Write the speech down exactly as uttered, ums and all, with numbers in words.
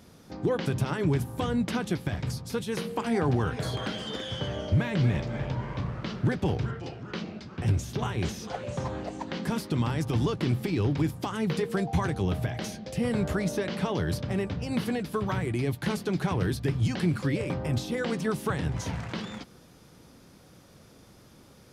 Warp the time with fun touch effects such as fireworks, magnet, ripple, and slice. Customize the look and feel with five different particle effects, ten preset colors, and an infinite variety of custom colors that you can create and share with your friends.